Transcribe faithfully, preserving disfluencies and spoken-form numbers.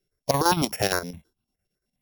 orangutan